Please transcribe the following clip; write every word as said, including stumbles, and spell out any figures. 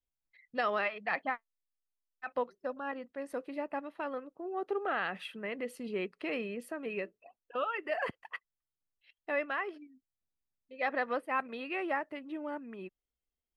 Não, aí daqui a a pouco seu marido pensou que já estava falando com outro macho, né? Desse jeito. Que isso, amiga? Tá doida? Eu imagino. Ligar pra você, amiga, e atende um amigo.